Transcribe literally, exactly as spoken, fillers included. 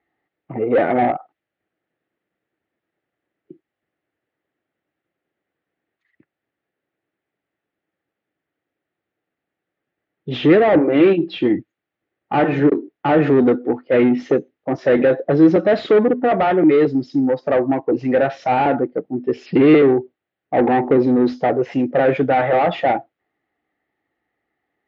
Aí a, geralmente aju- ajuda, porque aí você consegue, às vezes até sobre o trabalho mesmo, assim, mostrar alguma coisa engraçada que aconteceu, alguma coisa no estado assim, para ajudar a relaxar.